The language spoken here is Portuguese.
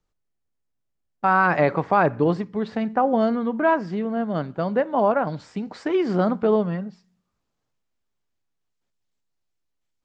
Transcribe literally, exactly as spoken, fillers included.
Ah, é que eu falo, é doze por cento ao ano no Brasil, né, mano? Então demora uns cinco, seis anos pelo menos.